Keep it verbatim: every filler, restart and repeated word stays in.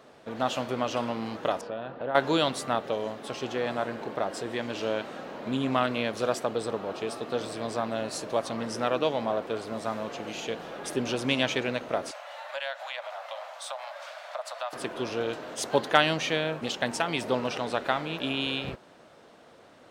naszą wymarzoną pracę. Reagując na to, co się dzieje na rynku pracy, wiemy, że minimalnie wzrasta bezrobocie. Jest to też związane z sytuacją międzynarodową, ale też związane oczywiście z tym, że zmienia się rynek pracy. My reagujemy na to. Są pracodawcy, którzy spotkają się z mieszkańcami, z Dolnoślązakami i